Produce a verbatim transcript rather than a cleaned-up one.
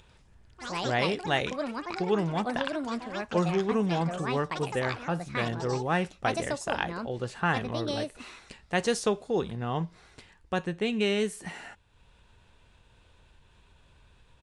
Right? right? Like, who wouldn't want that? Who wouldn't want, that? Who wouldn't want to work, or who wouldn't want to work with their husband or wife by their side all the time? Or like, that's just so cool, you know? But the thing is,